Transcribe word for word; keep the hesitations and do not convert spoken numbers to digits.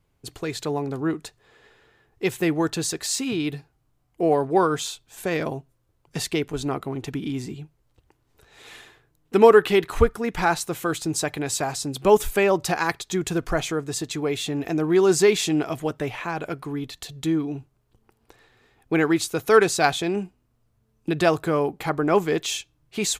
placed along the route. If they were to succeed, or worse, fail, escape was not going to be easy. The motorcade quickly passed the first and second assassins. Both failed to act due to the pressure of the situation and the realization of what they had agreed to do. When it reached the third assassin, Nedeljko Kabrinović, he